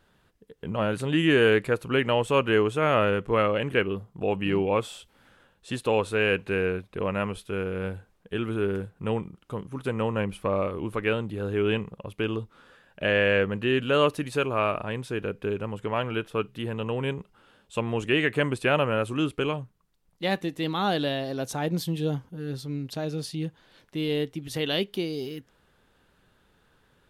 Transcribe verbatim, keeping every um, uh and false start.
Når jeg sådan lige øh, kaster blikken over, så er det jo så øh, på angrebet, hvor vi jo også sidste år sagde, at øh, det var nærmest øh, elleve øh, nogen, fuldstændig no-names fra, ud fra gaden, de havde hævet ind og spillet. Uh, men det lader også til, at de selv har, har indset, at uh, der måske mangler lidt, så de henter nogen ind, som måske ikke er kæmpe stjerner, men er solide spillere. Ja, det, det er meget, eller, eller Titans, synes jeg, øh, som Thijs også siger. Det, de betaler ikke... Øh,